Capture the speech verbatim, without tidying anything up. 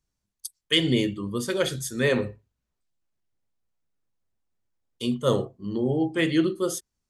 Penedo. Você gosta de cinema? Então, no período que você